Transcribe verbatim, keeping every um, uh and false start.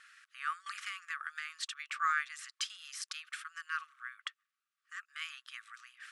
The only thing that remains to be tried is a tea steeped from the nettle root. That may give relief.